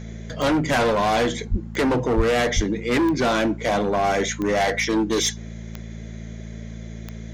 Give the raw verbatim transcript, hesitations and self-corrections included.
uncatalyzed chemical reaction, enzyme catalyzed reaction, this